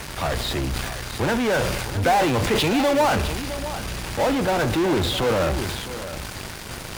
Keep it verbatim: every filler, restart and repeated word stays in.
part C. Whenever you're batting or pitching, either one, all you gotta do is sort of